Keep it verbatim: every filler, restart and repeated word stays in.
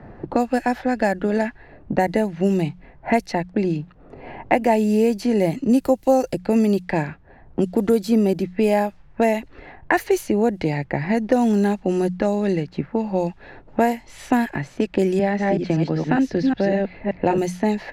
kɔ eƒe aflaga ɖo la da ɖe ŋu me hetsa kplii. Egayi edzi le Nikopol Ekumenika ŋkuɖodzimeɖiƒea ƒe afi si woɖe aga hedo ŋu na ƒometɔwo le dziƒoxɔ ƒe sã asiekelia si dze ŋgɔ Santos ƒe lãmesẽ